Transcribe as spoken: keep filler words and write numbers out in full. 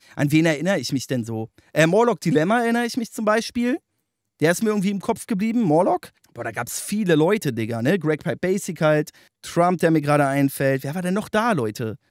An wen erinnere ich mich denn so? Äh, Morlock Dilemma erinnere ich mich zum Beispiel. Der ist mir irgendwie im Kopf geblieben, Morlock. Boah, da gab's viele Leute, Digga, ne? Greg Pipe Basic halt, Trump, der mir gerade einfällt. Wer war denn noch da, Leute?